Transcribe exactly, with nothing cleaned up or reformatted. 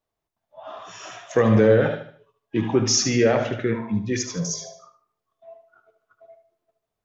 From there, he could see Africa in distance.